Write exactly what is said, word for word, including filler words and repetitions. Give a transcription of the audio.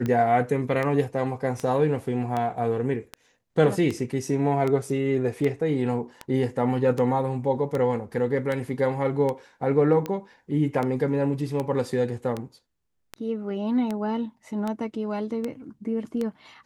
ya temprano ya estábamos cansados y nos fuimos a, a dormir. Pero Claro. sí, sí que hicimos algo así de fiesta y, no, y estamos ya tomados un poco, pero bueno, creo que planificamos algo, algo loco y también caminar muchísimo por la ciudad que estamos. Qué buena, igual. Se nota que igual de divertido.